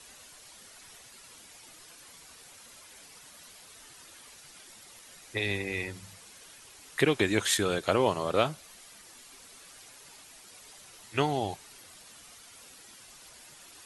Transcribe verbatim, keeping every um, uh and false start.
Eh, Creo que dióxido de carbono, ¿verdad? No.